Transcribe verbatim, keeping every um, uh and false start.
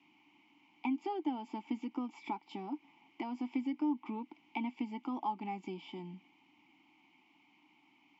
And so there was a physical structure, there was a physical group, and a physical organization.